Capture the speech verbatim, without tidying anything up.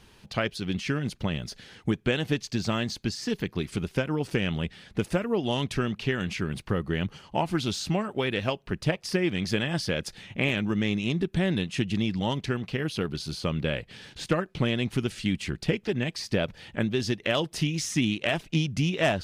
types of insurance plans with benefits designed specifically for the federal family. The Federal Long-Term Care Insurance Program offers a smart way to help protect savings and assets and remain independent should you need long-term care services someday. Start planning for the future. Take the next step and visit L T C F E D S